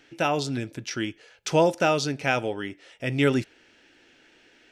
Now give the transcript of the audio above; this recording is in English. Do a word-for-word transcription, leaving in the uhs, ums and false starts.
thousand infantry, twelve thousand cavalry, and nearly